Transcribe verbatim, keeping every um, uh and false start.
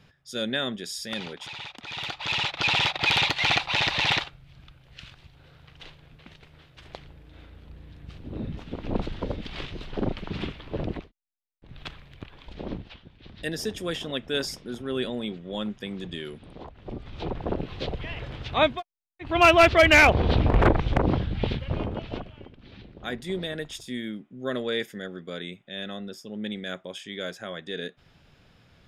So now I'm just sandwiching. In a situation like this, there's really only one thing to do. I'm fighting for my life right now! I do manage to run away from everybody, and on this little mini-map I'll show you guys how I did it.